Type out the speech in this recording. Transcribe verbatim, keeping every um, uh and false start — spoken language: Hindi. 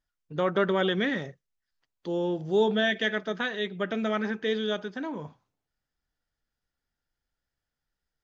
डॉट डॉट वाले में। तो वो मैं क्या करता था, एक बटन दबाने से तेज हो जाते थे ना वो।